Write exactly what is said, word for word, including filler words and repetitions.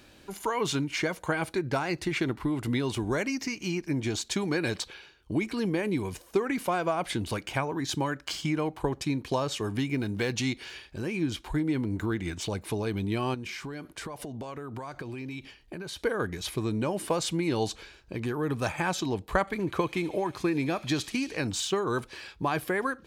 Frozen, chef-crafted, dietitian-approved meals ready to eat in just two minutes. Weekly menu of thirty-five options like Calorie Smart, Keto, Protein Plus, or Vegan and Veggie. And they use premium ingredients like filet mignon, shrimp, truffle butter, broccolini, and asparagus for the no-fuss meals that get rid of the hassle of prepping, cooking, or cleaning up. Just heat and serve. My favorite?